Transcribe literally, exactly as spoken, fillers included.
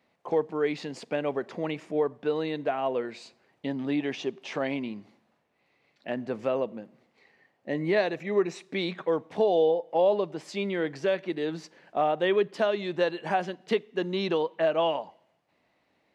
Corporations spend over twenty-four billion dollars in leadership training and development. And yet, if you were to speak or poll all of the senior executives, uh, they would tell you that it hasn't ticked the needle at all.